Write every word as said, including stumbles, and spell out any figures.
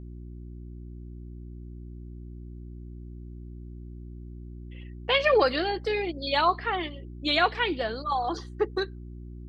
但是我觉得就是也要看也要看人咯。